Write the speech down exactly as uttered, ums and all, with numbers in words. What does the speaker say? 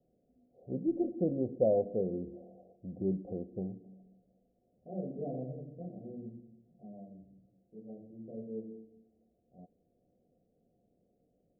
Would you consider yourself a good person? Oh, yeah, one hundred percent. I mean, um, you know, you guys are, uh,